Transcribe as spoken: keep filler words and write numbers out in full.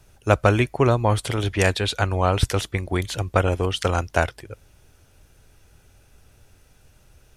La pel·lícula mostra els viatges anuals dels pingüins emperadors de l'Antàrtida.